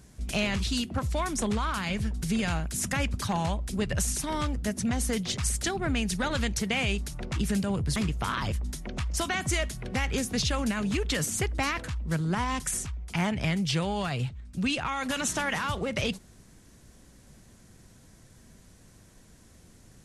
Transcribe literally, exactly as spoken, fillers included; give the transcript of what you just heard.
And he performs live via Skype call with a song that's message still remains relevant today, even though it was ninety-five. So that's it. That is the show. Now you just sit back, relax, and enjoy. We are going to start out with a